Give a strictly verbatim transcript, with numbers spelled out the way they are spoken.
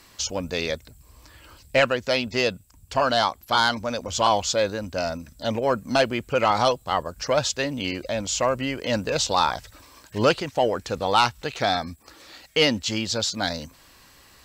one did. Everything did turn out fine when it was all said and done. And Lord, may we put our hope, our trust in you and serve you in this life, looking forward to the life to come. In Jesus' name.